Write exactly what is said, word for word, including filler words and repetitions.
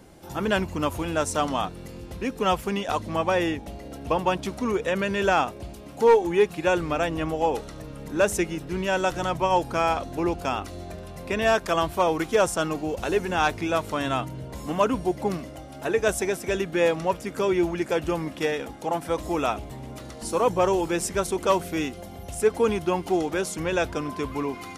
Amina ni kunafoni la samwa. Bi kunafoni akumaba ye bambancikulu emenela ko u ye Kidal mara ɲɛmɔgɔ lasegi duniya lakanabagaw ka bolo kan. Kɛnɛya kalanfa Urikiya Sanogo ale bɛna hakilila fɔ ɲɛna. Mamadu Bokum ale ka sɛgɛsɛgɛli bɛ Moptikaw ye wulikajɔ min kɛ kɔrɔnfɛ ko la. Sɔrɔ baro o bɛ Sikasokaw fɛ Seko ni Dɔnko o bɛ Sumela Kanute bolo.